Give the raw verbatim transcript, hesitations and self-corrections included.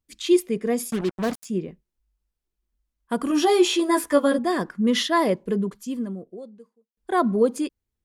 в чистой красивой квартире. Окружающий нас кавардак мешает продуктивному отдыху, работе